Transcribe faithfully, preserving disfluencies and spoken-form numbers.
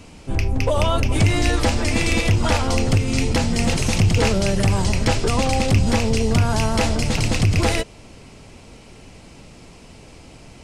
Forgive me my weakness, but I don't know why.